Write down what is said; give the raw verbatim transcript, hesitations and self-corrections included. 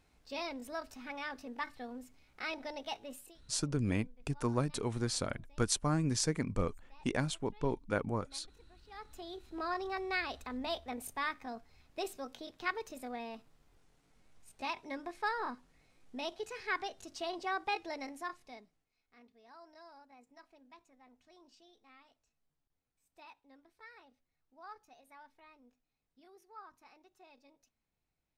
Germs love to hang out in bathrooms. I'm gonna get this seat. Said the mate, get the lights over the side, but spying the second boat, he asked what boat that was. Remember to brush your teeth morning and night and make them sparkle. This will keep cavities away. Step number four. Make it a habit to change your bed linens often. And we all know there's nothing better than clean sheet night. Step number five. Water is our friend. Use water and detergent.